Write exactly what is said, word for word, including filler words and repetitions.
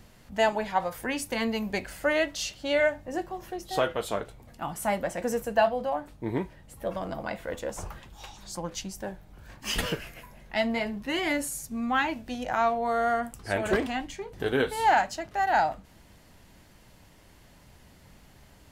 Then we have a freestanding big fridge here. Is it called freestanding? Side by side. Oh, side by side, because it's a double door? Mm-hmm. Still don't know my fridges. Oh, there's a little cheese there. And then this might be our pantry? Sort of pantry. It is. Yeah, check that out.